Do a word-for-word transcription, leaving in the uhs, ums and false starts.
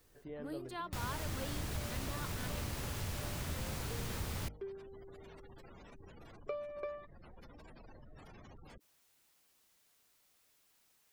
मुंहिंजा ॿार ॿई नंढा आहिनि।